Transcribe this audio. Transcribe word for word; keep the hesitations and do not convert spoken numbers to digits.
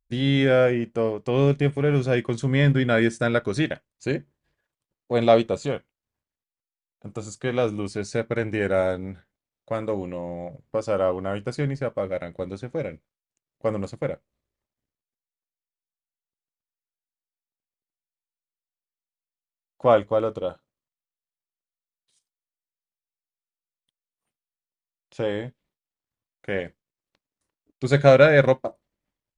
día y todo, todo el tiempo la luz ahí consumiendo y nadie está en la cocina, ¿sí? O en la habitación. Entonces que las luces se prendieran cuando uno pasara a una habitación y se apagaran cuando se fueran, cuando no se fuera. ¿Cuál, cuál otra? Sí, ¿qué? ¿Tu secadora de ropa?